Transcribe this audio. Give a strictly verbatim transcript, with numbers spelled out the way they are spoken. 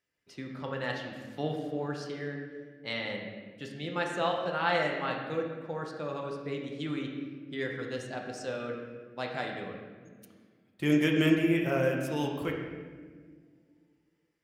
to coming at you full force here, and just me, myself, and I, and my good course co-host, Baby Huey, here for this episode. Mike, how you doing? Doing good, Mindy. Uh, it's a little quick